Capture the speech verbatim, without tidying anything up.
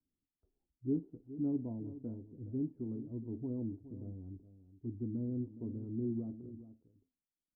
This snowball effect eventually overwhelmed the band with demands for their new record.